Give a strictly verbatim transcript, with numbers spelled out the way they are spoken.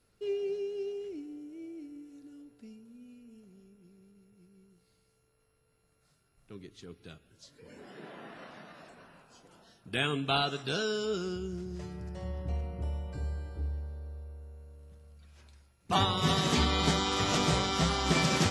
Don't get choked up. It's cool. Down by the dove. Bye.